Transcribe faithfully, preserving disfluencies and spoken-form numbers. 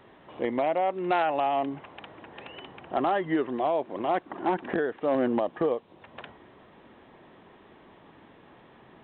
They made out of nylon, and I use them often. I, I carry some in my truck.